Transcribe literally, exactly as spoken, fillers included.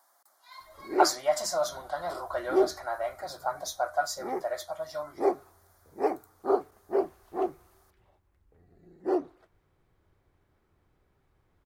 Els viatges a les muntanyes rocalloses canadenques van despertar el seu interès per la geologia.